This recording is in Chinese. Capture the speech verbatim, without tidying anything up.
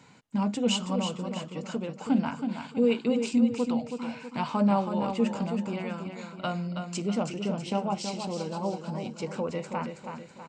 然后这个时候呢，我就会感觉特别的困难，因为因为听不懂，然后呢，我就是可能别人嗯几个小时就能消化吸收的，然后我可能一节课我得翻，